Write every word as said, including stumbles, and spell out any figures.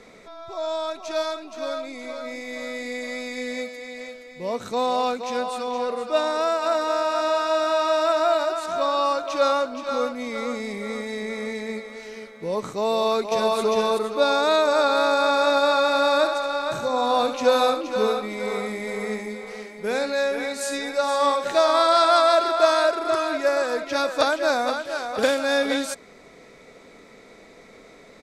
پاکم کنید با خاک تربت، خاکم کنید با خاک تربت، خاکم کنید. بنویسید آخر بر روی کفنم، بنویسید